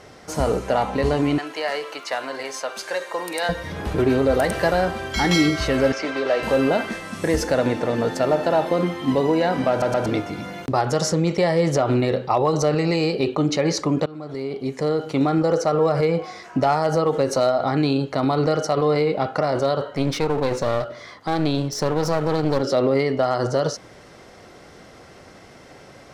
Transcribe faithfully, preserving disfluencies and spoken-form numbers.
असाल तर आपल्याला विनंती आहे की चॅनल हे सबस्क्राइब करून घ्या, व्हिडिओला लाईक करा आणि शेजारची बेल आयकॉनला प्रेस करा मित्रांनो। चला तर आपण बघूया बाजार समिती। बाजार समिती आहे जामनेर। आवक झालेली आहे एकोणचाळीस क्विंटल मध्ये। इथं किमान दर चालू आहे दहा हजार रुपयाचा आणि कमाल दर चालू आहे अकरा हजार तीनशे रुपयाचा आणि सर्वसाधारण दर चालू आहे दहा हजार।